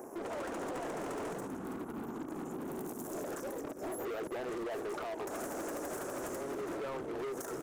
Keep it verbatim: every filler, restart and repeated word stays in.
The identity has been compromised. And this film is